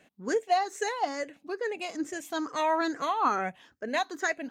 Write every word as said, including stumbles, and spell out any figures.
With that said, we're gonna get into some R and R, but not the type of